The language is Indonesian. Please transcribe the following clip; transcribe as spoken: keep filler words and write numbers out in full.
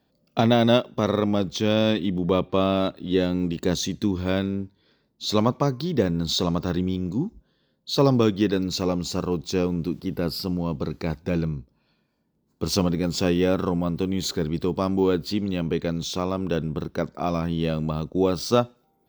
Anak-anak, para remaja, ibu bapak yang dikasihi Tuhan, selamat pagi dan selamat hari Minggu. Salam bahagia dan salam saroja untuk kita semua berkah dalam. Bersama dengan saya, Romo Antonius Garbito Pambu Haji, menyampaikan salam dan berkat Allah yang Maha Kuasa